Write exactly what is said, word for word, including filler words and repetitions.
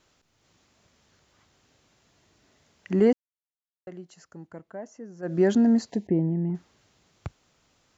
Лестница в металлическом каркасе с забежными ступенями.